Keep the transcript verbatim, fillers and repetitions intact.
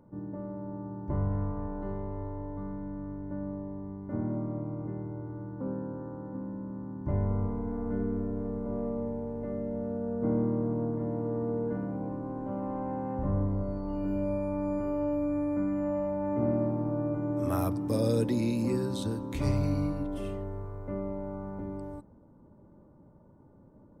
My body is a cage.